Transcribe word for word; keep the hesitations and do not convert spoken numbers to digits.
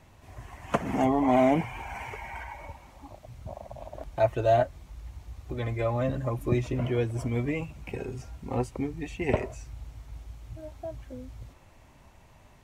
Never mind. After that, we're gonna go in and hopefully she enjoys this movie, because most movies she hates. That's not true.